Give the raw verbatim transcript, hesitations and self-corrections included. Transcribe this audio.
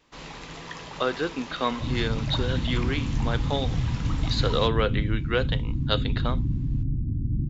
I didn't come here to have you read my poem, he said, already regretting having come.